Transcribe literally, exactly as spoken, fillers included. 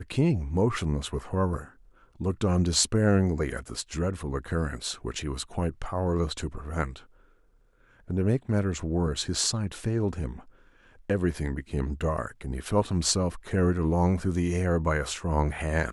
The king, motionless with horror, looked on despairingly at this dreadful occurrence, which he was quite powerless to prevent. And to make matters worse, his sight failed him. Everything became dark, and he felt himself carried along through the air by a strong hand.